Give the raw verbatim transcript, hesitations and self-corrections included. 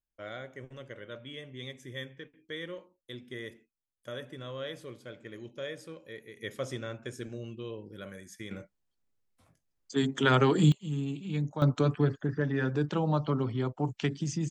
verdad que es una carrera bien, bien exigente, pero el que está destinado a eso, o sea, el que le gusta eso, eh, eh, es fascinante ese mundo de la medicina. Sí, claro. Y, y, y en cuanto a tu especialidad de traumatología, ¿por qué quisiste